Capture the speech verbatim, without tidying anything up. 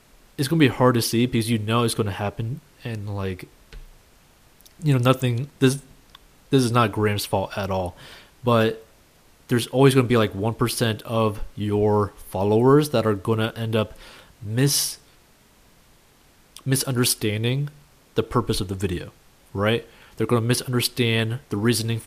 it's gonna be hard to see because you know it's gonna happen, and like, you know, nothing. This this is not Graham's fault at all, but there's always gonna be like one percent of your followers that are gonna end up mis misunderstanding the purpose of the video, right? They're gonna misunderstand the reasoning